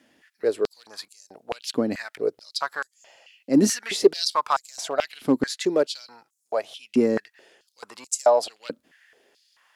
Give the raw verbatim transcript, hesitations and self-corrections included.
as we're recording this again, what's going to happen with Mel Tucker. And this is basically a basketball podcast, so we're not going to focus too much on what he did or the details or what